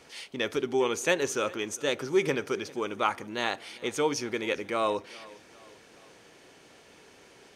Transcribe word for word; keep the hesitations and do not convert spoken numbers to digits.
you know, put the ball on the centre circle instead, because we're going to put this ball in the back of the net. It's obviously we're going to get the goal.